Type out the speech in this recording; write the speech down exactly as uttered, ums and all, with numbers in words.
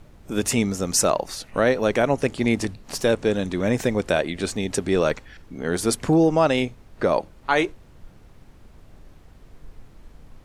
the teams themselves, right? Like, I don't think you need to step in and do anything with that. You just need to be like, there's this pool of money, go. I